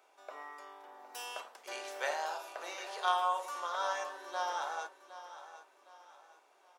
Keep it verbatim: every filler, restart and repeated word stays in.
Ich werf mich auf mein Lager.